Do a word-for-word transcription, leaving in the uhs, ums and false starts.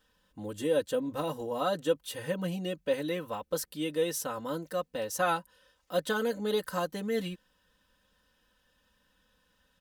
मुझे अचंभा हुआ जब छः महीने पहले वापस किए गए सामान का पैसा अचानक मेरे खाते में री